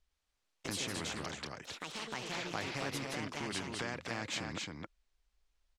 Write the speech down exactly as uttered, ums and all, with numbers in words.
And she was right. I hadn't concluded that action